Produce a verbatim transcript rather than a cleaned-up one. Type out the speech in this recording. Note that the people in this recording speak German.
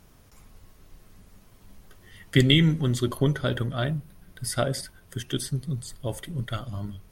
Wir nehmen unsere Grundhaltung ein, das heißt, wir stützen uns auf die Unterarme.